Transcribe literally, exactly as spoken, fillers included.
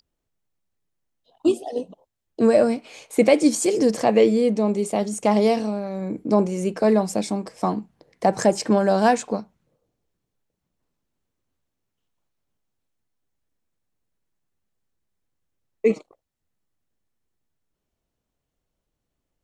Oui, ça dépend. Ouais, ouais. C'est pas difficile de travailler dans des services carrières, euh, dans des écoles en sachant que, enfin, t'as pratiquement leur âge, quoi. Ok.